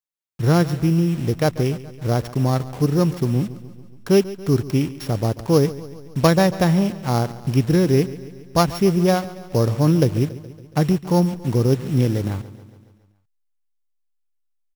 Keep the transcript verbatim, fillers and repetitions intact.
ᱨᱟᱡᱽᱵᱤᱱᱤ ᱞᱮᱠᱟᱛᱮ ᱨᱟᱡᱽᱠᱩᱢᱟᱨ ᱠᱷᱩᱨᱨᱚᱢ ᱥᱩᱢᱩᱝ ᱠᱟᱹᱡ ᱛᱩᱨᱠᱤ ᱥᱟᱵᱟᱫ ᱠᱚᱭ ᱵᱟᱰᱟᱭ ᱛᱟᱦᱮᱸ ᱟᱨ ᱜᱤᱫᱽᱨᱟᱹ ᱨᱮ ᱯᱟᱹᱨᱥᱤ ᱨᱮᱭᱟᱜ ᱯᱚᱲᱦᱚᱱ ᱞᱟᱹᱜᱤᱫ ᱟᱹᱰᱤ ᱠᱚᱢ ᱜᱚᱨᱚᱡ ᱧᱮᱞ ᱞᱮᱱᱟ।